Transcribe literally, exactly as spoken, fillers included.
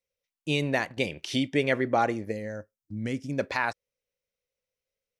in that game, keeping everybody there, making the pass